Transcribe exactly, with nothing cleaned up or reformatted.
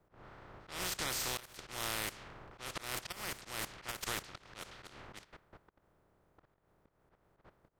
I'm just gonna select my, I'm gonna apply my, my patch right to the cut.